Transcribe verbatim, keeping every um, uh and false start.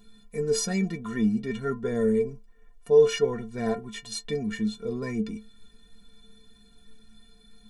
In the same degree did her bearing fall short of that which distinguishes a lady.